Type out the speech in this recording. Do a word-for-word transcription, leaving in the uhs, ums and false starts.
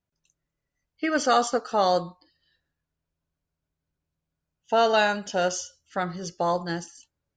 He was also called Phalantus from his baldness.